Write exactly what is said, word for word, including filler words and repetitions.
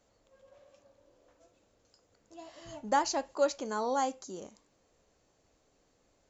даша кошкина лайки